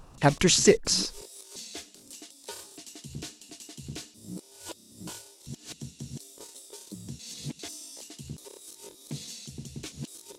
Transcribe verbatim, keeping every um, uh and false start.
Chapter six.